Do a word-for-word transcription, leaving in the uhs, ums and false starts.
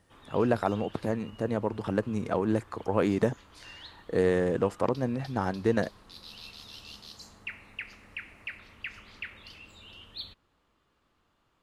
هقول لك على نقطة تاني تانية برضو خلتني اقول لك رأيي ده. اه لو افترضنا ان احنا عندنا